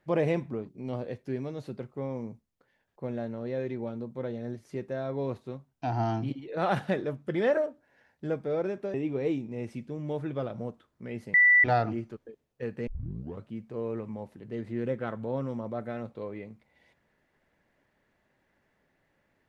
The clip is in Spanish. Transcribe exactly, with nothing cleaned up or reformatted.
Por ejemplo, nos, estuvimos nosotros con, con la novia averiguando por allá en el siete de agosto Ajá. y ah, lo primero, lo peor de todo, le digo, hey, necesito un muffler para la moto. Me dicen, Claro. listo, te, te tengo aquí todos los mufflers, de fibra de carbono, más bacanos, todo bien.